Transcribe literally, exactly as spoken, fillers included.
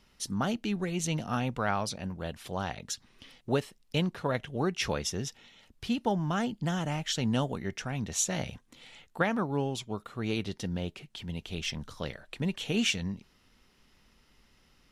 might be raising eyebrows and red flags. With incorrect word choices, people might not actually know what you're trying to say. Grammar rules were created to make communication clear. Communication